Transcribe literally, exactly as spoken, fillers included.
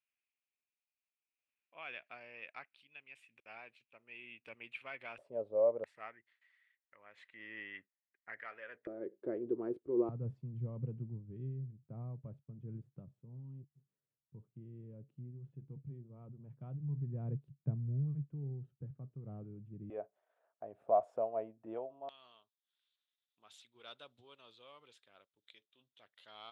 Olha, eh, aqui na minha cidade tá meio tá meio devagar, assim, as obras, sabe. Eu acho que a galera tá caindo mais para o lado, assim, de obra do governo e tal, participando de licitações, porque aqui o setor privado, o mercado imobiliário aqui tá muito superfaturado, eu diria. A inflação aí deu uma uma segurada boa nas obras, cara, porque tudo tá caro.